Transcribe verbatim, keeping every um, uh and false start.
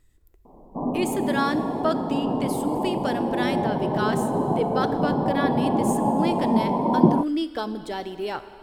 इस दुरान भगती ते सूफी परंपराएं दा विकास ते बक्ख बक्ख घरानें ते समूहें कन्नै अंदरूनी कम्म जारी रेहा।